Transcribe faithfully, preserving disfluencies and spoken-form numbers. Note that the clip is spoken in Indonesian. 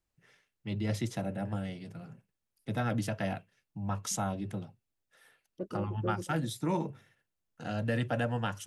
mediasi secara damai gitu loh. Kita nggak bisa kayak memaksa gitu loh. Betul, Kalau betul, memaksa betul. justru eh, daripada memaksa